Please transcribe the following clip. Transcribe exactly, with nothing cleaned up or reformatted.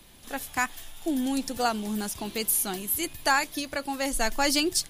para ficar com muito glamour nas competições. E tá aqui para conversar com a gente